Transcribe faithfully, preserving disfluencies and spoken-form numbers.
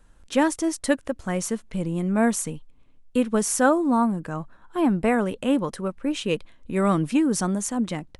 Justice took the place of pity and mercy. It was so long ago, I am barely able to appreciate your own views on the subject.